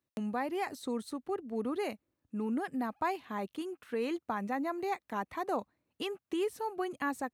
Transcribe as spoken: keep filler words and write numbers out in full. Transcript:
ᱢᱩᱢᱵᱟᱭ ᱨᱮᱭᱟᱜ ᱥᱩᱨᱥᱩᱯᱩᱨ ᱵᱩᱨᱩ ᱨᱮ ᱱᱩᱱᱟᱹᱜ ᱱᱟᱯᱟᱭ ᱦᱟᱭᱠᱤᱝ ᱴᱨᱮᱭᱞ ᱯᱟᱸᱡᱟ ᱧᱟᱢ ᱨᱮᱭᱟᱜ ᱠᱟᱛᱷᱟ ᱫᱚ ᱤᱧ ᱛᱤᱥ ᱦᱚᱸ ᱵᱟᱹᱧ ᱟᱸᱥ ᱟᱠᱟᱱᱟ ᱾